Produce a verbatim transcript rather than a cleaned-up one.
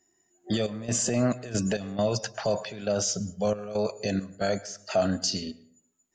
Wyomissing is the most populous borough in Berks County.